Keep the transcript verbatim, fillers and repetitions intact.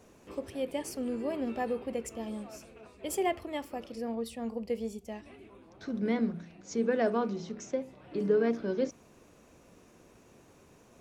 Les propriétaires sont nouveaux et n'ont pas beaucoup d'expérience. Et c'est la première fois qu'ils ont reçu un groupe de visiteurs. Tout de même, s'ils veulent avoir du succès, ils doivent être responsables.